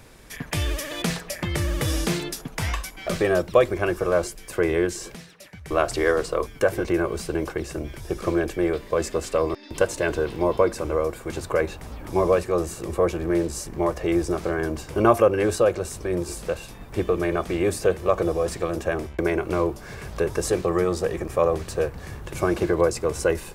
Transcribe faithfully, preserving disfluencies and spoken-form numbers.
I've been a bike mechanic for the last three years. The last year or so, definitely noticed an increase in people coming into me with bicycles stolen. That's down to more bikes on the road, which is great. More bicycles, unfortunately, means more thieves knocking around. An awful lot of new cyclists means that people may not be used to locking the bicycle in town. You may not know the, the simple rules that you can follow to, to try and keep your bicycle safe.